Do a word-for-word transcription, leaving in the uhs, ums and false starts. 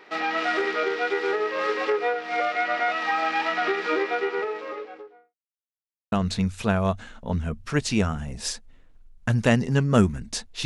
Planting flower on her pretty eyes, and then in a moment she